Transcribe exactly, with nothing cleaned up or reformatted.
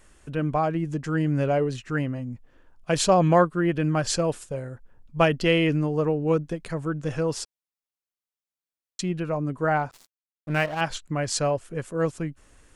It embodied the dream that I was dreaming. I saw Marguerite and myself there, by day in the little wood that covered the hillside, seated on the grass, and I asked myself if earthly